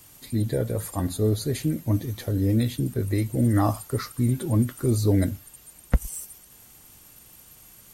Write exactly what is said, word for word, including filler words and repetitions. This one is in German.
Lieder der französischen und italienischen Bewegung nachgespielt und gesungen.